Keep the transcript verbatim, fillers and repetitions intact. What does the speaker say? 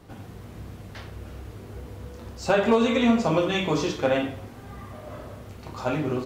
psychologically हम समझने की कोशिश करें तो खाली विरोध